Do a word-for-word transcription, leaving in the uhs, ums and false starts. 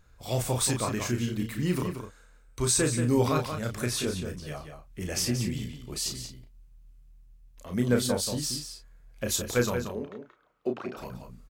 renforcé par des chevilles de cuivre, possède une aura qui impressionne Nadia et la séduit aussi. En mille neuf cent six, elle se présente donc au prix de Rome.